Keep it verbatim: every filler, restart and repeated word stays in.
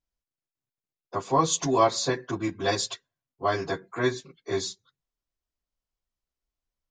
The first two are said to be blessed, while the chrism is